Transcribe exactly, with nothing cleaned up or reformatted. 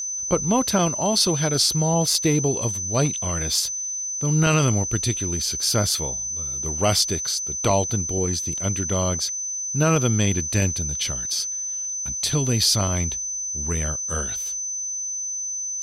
But Motown also had a small stable of white artists, though none of them were particularly successful. The, the Rustics, the Dalton Boys, the Underdogs, none of them made a dent in the charts until they signed Rare Earth.